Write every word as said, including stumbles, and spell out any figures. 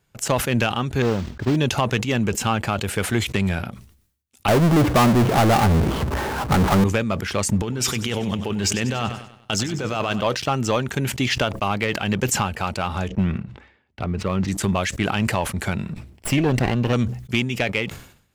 Zoff in der Ampel. Grüne torpedieren Bezahlkarte für Flüchtlinge. Eigentlich waren sich alle einig. Anfang November beschlossen Bundesregierung und Bundesländer, Asylbewerber in Deutschland sollen künftig statt Bargeld eine Bezahlkarte erhalten. Damit sollen sie zum Beispiel einkaufen können. Ziel unter anderem weniger Geld